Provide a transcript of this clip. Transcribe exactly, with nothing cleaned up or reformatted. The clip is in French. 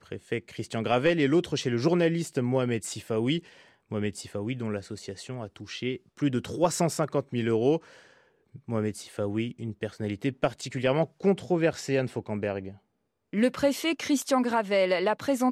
préfet Christian Gravel, et l'autre chez le journaliste Mohamed Sifaoui. Mohamed Sifaoui, dont l'association a touché plus de trois cent cinquante mille euros. Mohamed Sifaoui, une personnalité particulièrement controversée, Anne Fauquemberg. Le préfet Christian Gravel l'a présenté